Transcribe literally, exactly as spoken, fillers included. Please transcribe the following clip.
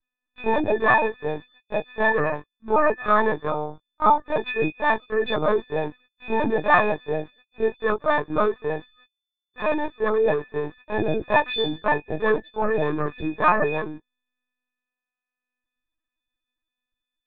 For analysis, et cetera. Voriconazole, also treats aspergillosis, candidiasis, histoplasmosis, penicilliosis, and infections, but the dose for him are fusarium.